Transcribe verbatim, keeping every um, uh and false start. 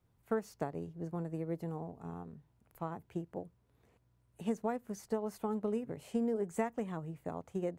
first study. He was one of the original um, five people. His wife was still a strong believer. She knew exactly how he felt. He had